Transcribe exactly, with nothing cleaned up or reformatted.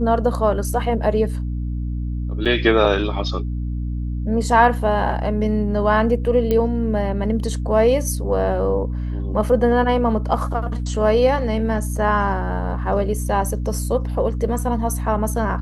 النهارده خالص صاحية مقريفة. طب ليه كده؟ ايه اللي حصل؟ مش عارفة. من وعندي طول اليوم ما نمتش كويس و- مم. ومفروض ان انا نايمة متأخر شوية، نايمة الساعة حوالي الساعة ستة الصبح، وقلت مثلا هصحى مثلا